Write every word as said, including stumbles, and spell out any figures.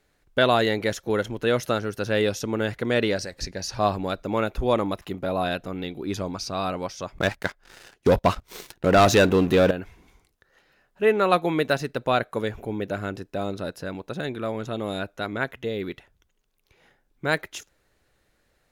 pelaajien keskuudessa, mutta jostain syystä se ei ole semmoinen ehkä mediaseksikäs hahmo, että monet huonommatkin pelaajat on niin kuin isommassa arvossa, ehkä jopa noiden asiantuntijoiden rinnalla kuin mitä sitten Barkovi, kuin mitä hän sitten ansaitsee, mutta sen kyllä voin sanoa, että McDavid, Mac,